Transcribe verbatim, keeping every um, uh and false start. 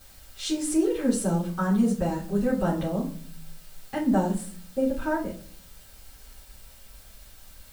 She seated herself on his back with her bundle, and thus they departed.